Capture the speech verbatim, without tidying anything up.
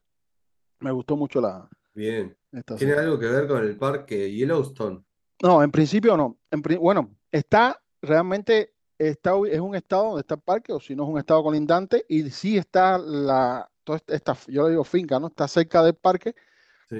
Me gustó mucho la, Bien. esta ¿Tiene serie. algo que ver con el parque Yellowstone? No, en principio no. En pri- bueno, está realmente, está, ubi- es un estado donde está el parque, o si no es un estado colindante, y sí está la, toda esta, esta- yo le digo finca, ¿no? Está cerca del parque, Sí.